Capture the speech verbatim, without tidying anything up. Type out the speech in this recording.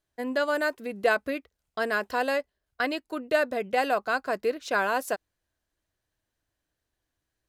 नंदवनांत विद्यापीठ, अनाथालय आनी कुड्ड्या भेड्ड्या लोकांखातीर शाळा आसात.